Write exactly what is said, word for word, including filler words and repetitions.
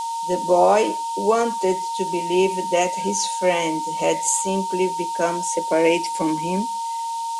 The boy wanted to believe that his friend had simply become separate from him,